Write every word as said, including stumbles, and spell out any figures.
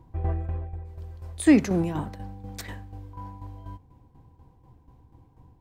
最重要的，